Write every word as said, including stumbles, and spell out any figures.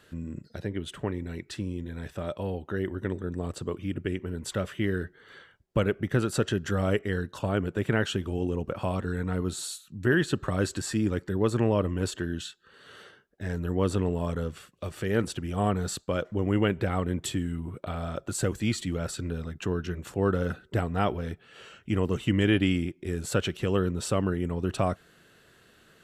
And I think it was twenty nineteen, and I thought, oh, great, we're going to learn lots about heat abatement and stuff here. But it, because it's such a dry, arid climate, they can actually go a little bit hotter. And I was very surprised to see, like, there wasn't a lot of misters and there wasn't a lot of, of fans, to be honest. But when we went down into uh, the southeast U S, into like Georgia and Florida, down that way, you know, the humidity is such a killer in the summer. You know, they're talking